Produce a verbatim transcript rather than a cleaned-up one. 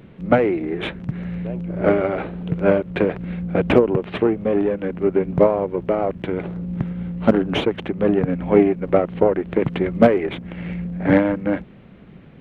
maze, uh, that uh, a total of three million, it would involve about uh, one hundred sixty million in wheat and about forty, fifty of maize. And uh,